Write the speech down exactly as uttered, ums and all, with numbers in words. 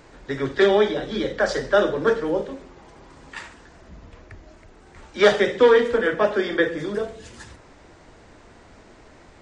de que usted hoy allí está sentado con nuestro voto y aceptó esto en el pacto de investidura,